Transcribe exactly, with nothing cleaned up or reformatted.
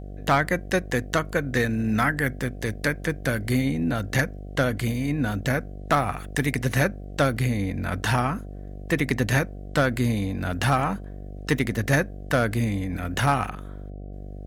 Tagatete takadin nagatete tetagin a tetagin a tetta tirikatagin a tha tirikatagin a tha tirikatagin a tha